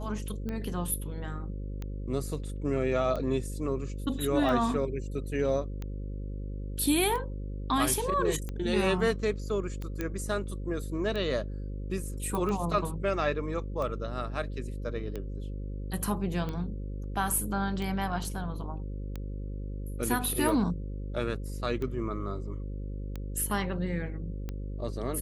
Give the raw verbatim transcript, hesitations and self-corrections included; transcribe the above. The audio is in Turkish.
oruç tutmuyor ki dostum ya. Nasıl tutmuyor ya? Nesrin oruç tutuyor, Tutmuyor. Ayşe oruç tutuyor. Kim? Ayşe mi Ayşe, oruç Nesrin, tutuyor? evet hepsi oruç tutuyor. Bir sen tutmuyorsun. Nereye? Biz Şok oruç tutan oldum. tutmayan ayrımı yok bu arada. Ha, herkes iftara gelebilir. E tabii canım. Ben sizden önce yemeye başlarım o zaman. Öyle Sen bir şey tutuyor yok. musun? Evet, saygı duyman lazım. Saygı duyuyorum. O zaman